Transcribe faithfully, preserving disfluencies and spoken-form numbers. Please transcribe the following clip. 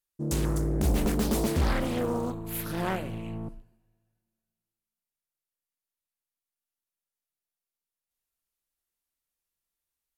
Radio frei.